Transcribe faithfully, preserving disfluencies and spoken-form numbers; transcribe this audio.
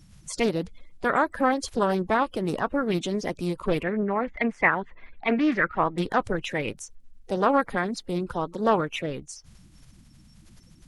Stated, there are currents flowing back in the upper regions at the equator, north and south, and these are called the upper trades, the lower currents being called the lower trades.